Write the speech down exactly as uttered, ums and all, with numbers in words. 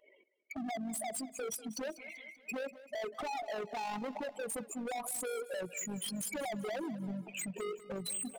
une administration qui est expliquée que euh, quand euh, tu as un recours pour ce pouvoir, c'est euh, tu utilises que la D L, donc tu peux euh,